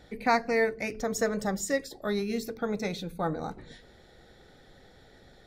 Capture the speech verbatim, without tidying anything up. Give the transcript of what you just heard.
your calculator, eight times seven times six, or you use the permutation formula.